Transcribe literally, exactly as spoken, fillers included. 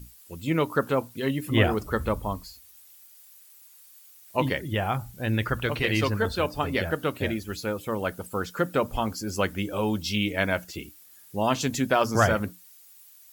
Well, do you know crypto? Are you familiar yeah. with CryptoPunks? Okay. Yeah, and the CryptoKitties. Okay, so CryptoPunks, yeah, yeah, CryptoKitties yeah. were sort of like the first. CryptoPunks is like the O G N F T. Launched in two thousand seven. Right.